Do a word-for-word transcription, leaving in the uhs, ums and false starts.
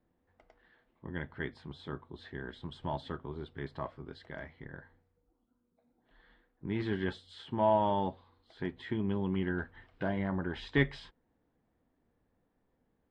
We're going to create some circles here, some small circles just based off of this guy here. And these are just small, say two millimeter diameter sticks.